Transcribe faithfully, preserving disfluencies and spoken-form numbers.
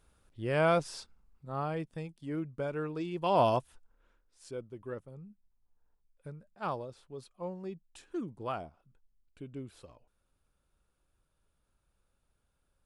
"Yes, I think you'd better leave off," said the Gryphon, and Alice was only too glad to do so.